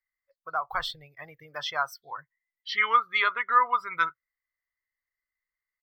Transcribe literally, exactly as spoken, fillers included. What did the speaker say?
without questioning anything that she asked for. She was, the other girl was in the...